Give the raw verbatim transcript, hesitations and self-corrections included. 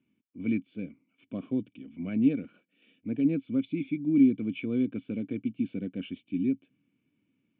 В лице, в походке, в манерах, наконец, во всей фигуре этого человека сорока пяти — сорока шести лет